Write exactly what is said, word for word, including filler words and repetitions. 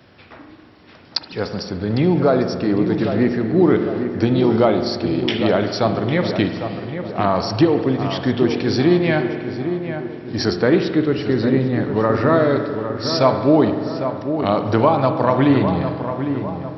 В частности, Даниил Галицкий, вот эти две фигуры, Даниил Галицкий и Александр Невский, а с геополитической точки зрения и с исторической точки зрения выражают собой два направления.